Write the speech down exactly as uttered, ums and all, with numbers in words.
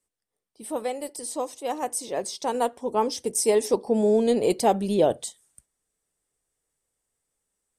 Die verwendete Software hat sich als Standardprogramm speziell für Kommunen etabliert.